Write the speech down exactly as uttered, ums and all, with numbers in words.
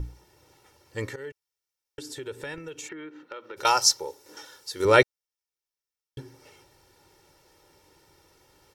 Encourage to defend the truth of the gospel. So if you like